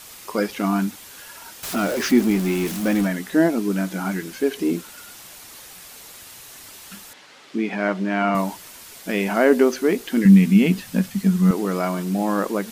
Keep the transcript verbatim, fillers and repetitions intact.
Clystron, uh, excuse me, the bending magnet current will go down to one hundred fifty. We have now a higher dose rate, two hundred eighty-eight. That's because we're, we're allowing more electric